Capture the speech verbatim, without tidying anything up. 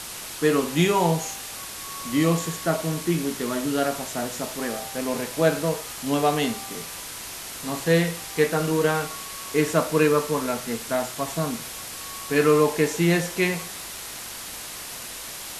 Pero Dios, Dios está contigo y te va a ayudar a pasar esa prueba. Te lo recuerdo nuevamente. No sé qué tan dura esa prueba por la que estás pasando. Pero lo que sí es que